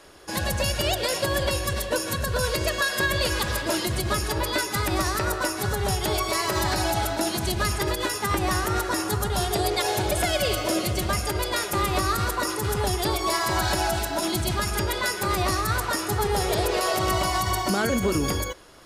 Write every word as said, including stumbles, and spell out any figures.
Marun Buru.